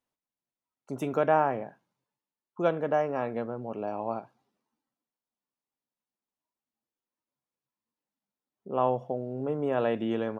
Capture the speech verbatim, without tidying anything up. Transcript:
จริงๆก็ได้อะเพื่อนก็ได้งานกันไปหมดแล้วอะเราคงไม่มีอะไรดีเลยมั้ง